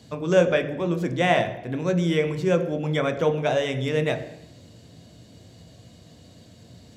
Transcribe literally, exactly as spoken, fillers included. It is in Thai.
ตอนกูเลิกไปกูก็รู้สึกแย่แต่มันก็ดีเองมึงเชื่อกูมึงอย่ามาจมกับอะไรอย่างนี้เลยเนี่ย